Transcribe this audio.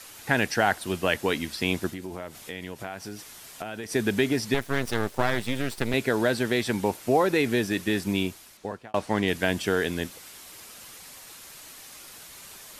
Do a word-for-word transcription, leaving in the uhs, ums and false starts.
kind of tracks with like what you've seen for people who have annual passes. Uh, they said the biggest difference, it requires users to make a reservation before they visit Disney or California Adventure in the